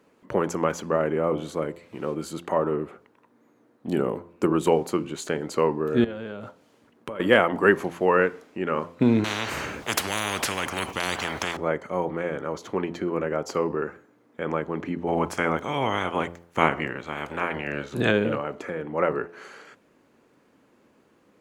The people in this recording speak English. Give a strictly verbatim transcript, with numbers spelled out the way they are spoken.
points in my sobriety, I was just like, you know, this is part of, you know, the results of just staying sober. Yeah, yeah. But yeah, I'm grateful for it, you know. Mm. It's wild to like look back and think like, oh man, I was twenty-two when I got sober. And like when people would say like, oh, I have like five years, I have nine years, yeah, you yeah. know, I have ten, whatever.